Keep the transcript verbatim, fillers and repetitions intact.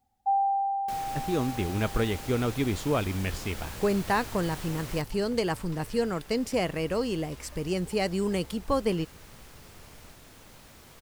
de una proyección audiovisual inmersiva. Cuenta con la financiación de la Fundación Hortensia Herrero y la experiencia de un equipo de